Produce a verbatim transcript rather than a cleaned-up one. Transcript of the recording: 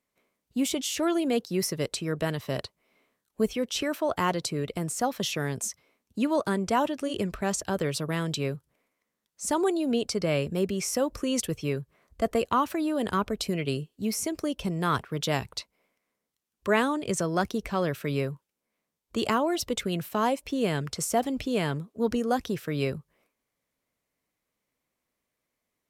You should surely make use of it to your benefit. With your cheerful attitude and self-assurance, you will undoubtedly impress others around you. Someone you meet today may be so pleased with you that they offer you an opportunity you simply cannot reject. Brown is a lucky color for you. The hours between five p m to seven p m will be lucky for you.